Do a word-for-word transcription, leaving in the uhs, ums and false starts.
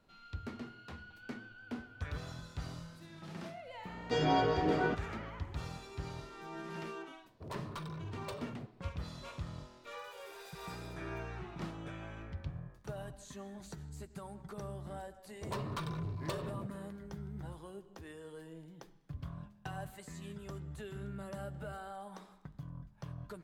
Pas de chance, c'est encore raté. Le barman m'a repéré, a fait signe aux deux mal à barre, comme